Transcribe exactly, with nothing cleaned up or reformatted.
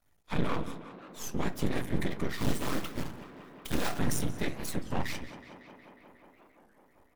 Alors, soit il a vu quelque chose dans le trou qui l'a incité à se pencher.